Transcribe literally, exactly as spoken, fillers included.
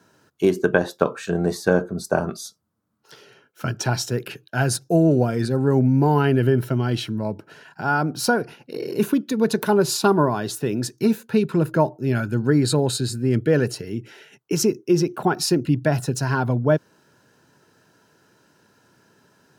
is the best option in this circumstance. Fantastic. As always, a real mine of information, Rob. Um, so if we were to kind of summarise things, if people have got, you know, the resources, the ability, is it is it quite simply better to have a web